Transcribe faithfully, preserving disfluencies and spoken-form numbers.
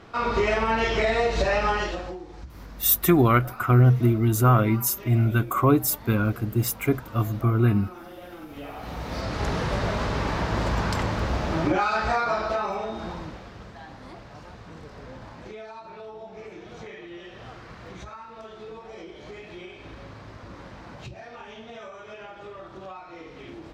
Stewart currently resides in the Kreuzberg district of Berlin.